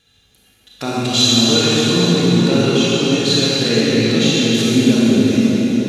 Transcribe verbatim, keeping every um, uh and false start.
Tanto senadores como diputados pueden ser reelectos sin recibir la mayoría.